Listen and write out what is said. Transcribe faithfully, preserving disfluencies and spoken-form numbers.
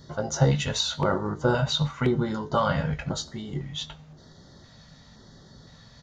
advantageous where a reverse or freewheel diode must be used.